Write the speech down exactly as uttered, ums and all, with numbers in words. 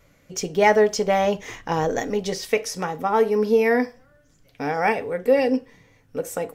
together today. Uh, let me just fix my volume here. All right, we're good. Looks like